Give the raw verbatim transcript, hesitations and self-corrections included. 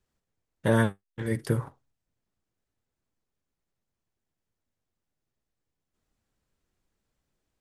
Ah, perfecto.